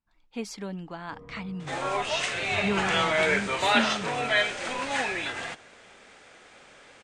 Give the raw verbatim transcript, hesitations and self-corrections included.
헤스론과 갈미, 요레드,